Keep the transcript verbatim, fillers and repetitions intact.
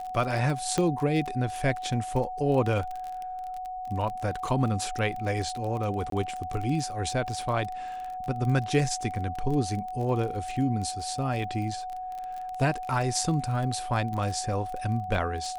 but I have so great an affection for order. Not that common and straight-laced order with which the police are satisfied, but the majestic and imposing order of human societies, that I sometimes find myself embarrassed